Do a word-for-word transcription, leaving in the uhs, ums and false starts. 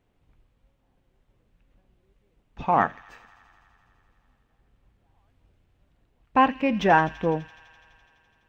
Parked. Parcheggiato.